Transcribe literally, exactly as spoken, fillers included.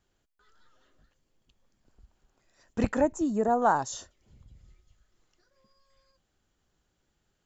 прекрати ералаш